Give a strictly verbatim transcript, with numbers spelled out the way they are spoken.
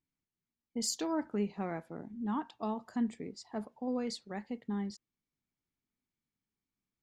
Historically, however, not all countries have always recognized